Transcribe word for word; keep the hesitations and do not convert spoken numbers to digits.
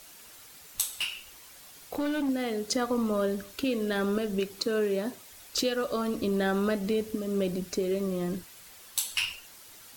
Kulu Nile chako mol ki nam me Victoria ciro ony i nam madit me Mediterranean.